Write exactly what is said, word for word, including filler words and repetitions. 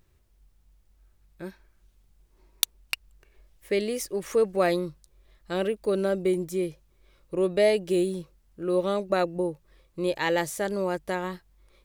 Félix Houphouët-Boigny, Henri Konan Bédié, Robert Guéhi, Laurent Gbagbo ni Alassane Ouattara